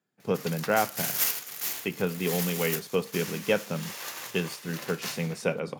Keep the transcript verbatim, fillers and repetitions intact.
put them in draft packs, because the only way you're supposed to be able to get them is through purchasing the set as a